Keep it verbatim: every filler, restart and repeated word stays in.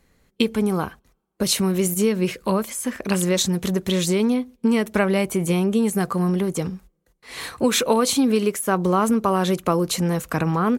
И поняла, почему везде в их офисах развешаны предупреждения «Не отправляйте деньги незнакомым людям». Уж очень велик соблазн положить полученное в карман